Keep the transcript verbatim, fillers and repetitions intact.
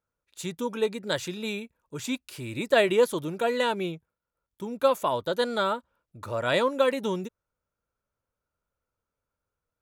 चिंतूंक लेगीत नाशिल्ली अशी खेरीत आयडिया सोदून काडल्या आमी. तुमकां फावता तेन्ना घरा येवन गाडी धुंवन दितले.